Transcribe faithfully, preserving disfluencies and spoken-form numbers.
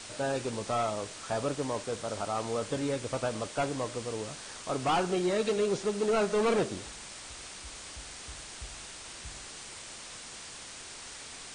पता है कि मुता खैबर के मौके पर हराम हुआ, फिर यह है कि फतह मक्का के मौके पर हुआ, और बाद में यह है कि नहीं उस वक्त भी नहीं हज़रत उमर ने किया।